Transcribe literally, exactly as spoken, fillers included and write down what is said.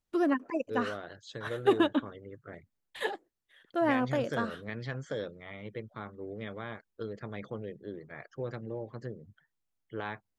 ตัวนักเตะจ้ะ เออว่ะฉันก็ลืมพอยนี้ไป ตัวงั้นฉันเสรินักเตะจ้ะมงั้นฉันเสริมไงเป็นความรู้ไงว่าเออทำไมคนอื่นๆอ่ะทั่วทั้งโลกเขาถึงรัก